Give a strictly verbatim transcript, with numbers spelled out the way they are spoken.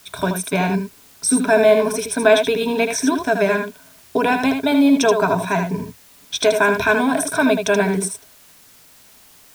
gekreuzt werden. Superman muss sich zum Beispiel gegen Lex Luthor wehren oder Batman den Joker aufhalten. Stefan Pannow ist Comic-Journalist.